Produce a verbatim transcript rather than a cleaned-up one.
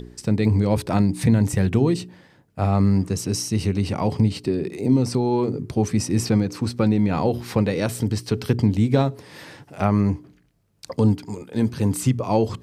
Dann denken wir oft an finanziell durch. Ähm, das ist sicherlich auch nicht äh, immer so. Profis ist, wenn wir jetzt Fußball nehmen, ja auch von der ersten bis zur dritten Liga. Ähm, und im Prinzip auch